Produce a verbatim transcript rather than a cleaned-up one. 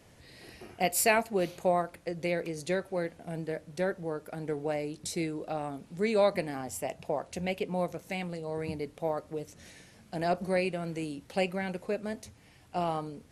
At Southwood Park, there is dirt work, under, dirt work underway to uh, reorganize that park, to make it more of a family-oriented park with an upgrade on the playground equipment, um,